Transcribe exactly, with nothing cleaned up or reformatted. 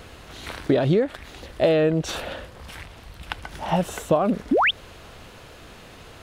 we are here and have fun.